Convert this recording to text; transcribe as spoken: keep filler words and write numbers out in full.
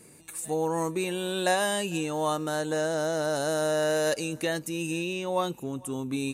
يكفر بالله وملائكته وكتبه